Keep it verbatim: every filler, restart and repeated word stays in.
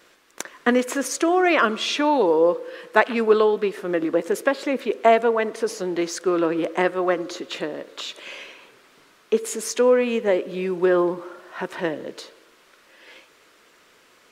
And it's a story I'm sure that you will all be familiar with, especially if you ever went to Sunday school or you ever went to church. It's a story that you will have heard.